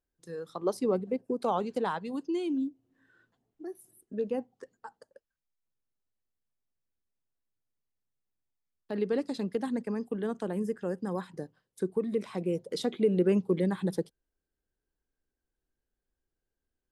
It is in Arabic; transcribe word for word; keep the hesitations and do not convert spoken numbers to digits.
تخلّصي واجبِك وتقعدي تلعبي وتنامي، بس بجد خلّي بالِك عشان كده إحنا كمان كلّنا طالعين ذكرياتنا واحدة في كل الحاجات، شكل اللبان كلّنا إحنا فاك